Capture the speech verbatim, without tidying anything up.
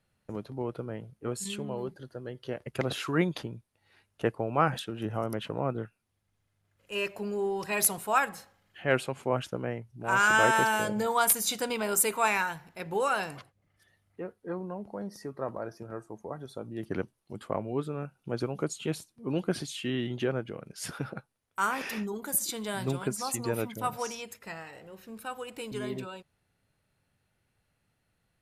É muito boa também. Eu assisti hum. uma outra também, que é aquela Shrinking, que é com o Marshall, de How I Met Your Mother. É com o Harrison Ford? Harrison Ford também. Nossa, ah, não assisti também, mas eu sei qual é. É boa? Eu, eu não conhecia o trabalho assim do Harrison Ford, eu sabia que ele é muito famoso, né? Mas eu nunca assisti, eu nunca assisti Indiana Jones. Ai, tu nunca assistiu Indiana Jones? Nunca assisti Nossa, Indiana meu filme Jones. favorito, cara. Meu filme favorito é Indiana e... Jones.